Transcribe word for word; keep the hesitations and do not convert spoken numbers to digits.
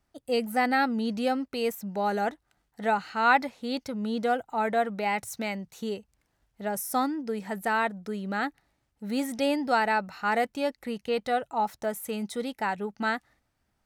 एकजना मिडियम पेस बलर र hard hit middle order batsman थिए र सन् दुई हजार दुईमा विजडेनद्वारा भारतीय क्रिकेटर अफ द सेन्चुरीका रूपमा